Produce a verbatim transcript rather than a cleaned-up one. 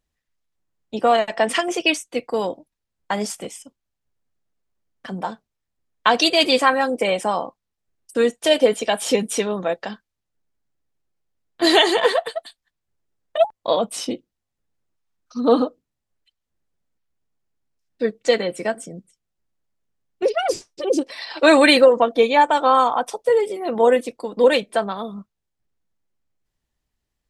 이거 약간 상식일 수도 있고, 아닐 수도 있어. 간다. 아기 돼지 삼형제에서 둘째 돼지가 지은 집은 뭘까? 어, 지. 둘째 돼지가 지은 집. 왜 우리 이거 막 얘기하다가, 아, 첫째 돼지는 뭐를 짓고, 노래 있잖아.